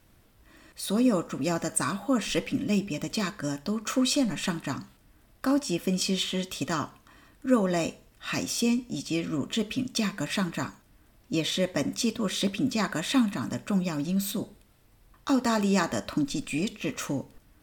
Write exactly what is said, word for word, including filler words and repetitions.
所有主要的杂货食品类别的价格都出现了上涨。高级分析师提到，肉类、海鲜以及乳制品价格上涨，也是本季度食品价格上涨的重要因素。澳大利亚的统计局指出，